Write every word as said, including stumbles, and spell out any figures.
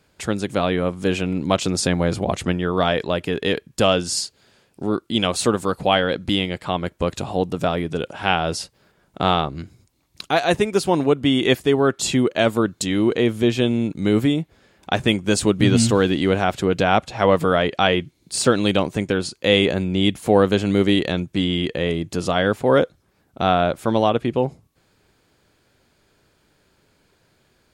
intrinsic value of Vision, much in the same way as Watchmen. You're right. Like it, it does, re, you know, sort of require it being a comic book to hold the value that it has. Um, I, I think this one would be, if they were to ever do a Vision movie, I think this would be mm-hmm. the story that you would have to adapt. However, I, I certainly don't think there's A, a need for a Vision movie, and B, a desire for it uh, from a lot of people.